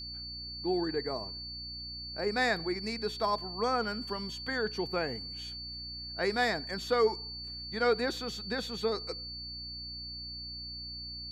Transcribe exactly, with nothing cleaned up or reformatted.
Glory to God. Amen. We need to stop running from spiritual things. Amen. And so, you know, this is this is a